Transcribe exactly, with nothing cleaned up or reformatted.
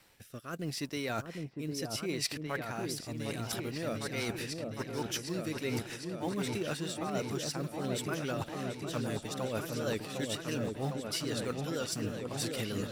Forretningsidéer, en satirisk podcast om entreprenørskab, produktudvikling og måske også svaret på samfundets mangler, som består af Frederik Flyt Helm og Mathias Lund Pedersen, også kaldet